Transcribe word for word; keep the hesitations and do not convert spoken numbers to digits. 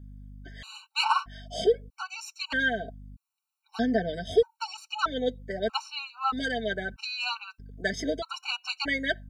本当に好きな、なんだろうな、本当に好きなものって私はまだまだ ピーアール だ、仕事としてやっちゃいけないなって